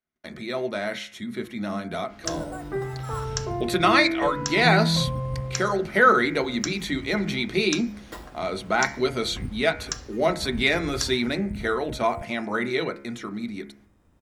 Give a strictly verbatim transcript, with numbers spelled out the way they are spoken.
N P L two fifty-nine dot com. Well, tonight our guest, Carol Perry, W B two M G P, uh, is back with us yet once again this evening. Carol taught ham radio at intermediate